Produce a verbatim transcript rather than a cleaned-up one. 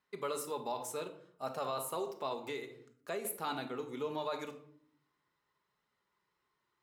ಬಳಸುವ ಬಾಕ್ಸರ್ ಅಥವಾ ಸೌತ್ ಪಾವ್ಗೆ ಕೈ ಸ್ಥಾನಗಳು ವಿಲೋಮವಾಗಿರುತ್ತವೆ.